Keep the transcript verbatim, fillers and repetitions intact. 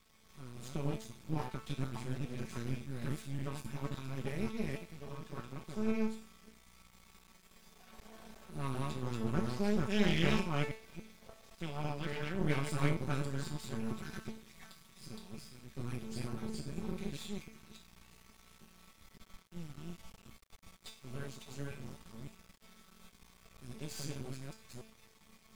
So walk up to them and really get a training, right? And you don't have it on the day, yeah, you can go into our website. Uh, our website, there you go, like, fill out all their website, whatever, some sort of traffic. So let's go ahead and zero out today. Okay, shit. Mm-hmm. So there's the written right? And this is was up to